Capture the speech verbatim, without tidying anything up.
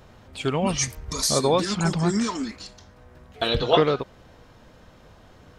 Tu longes à droite ou à droite? À la droite. À la droite.